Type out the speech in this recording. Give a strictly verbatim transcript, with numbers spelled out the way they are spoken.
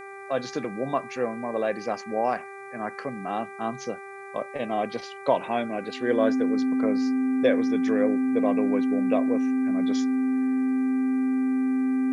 I just did a warm-up drill and one of the ladies asked why, and I couldn't answer. And I just got home and I just realized it was because that was the drill that I'd always warmed up with, and I just